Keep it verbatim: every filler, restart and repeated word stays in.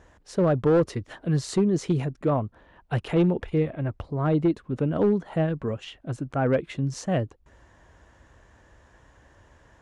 So I bought it, and as soon as he had gone, I came up here and applied it with an old hairbrush as the directions said.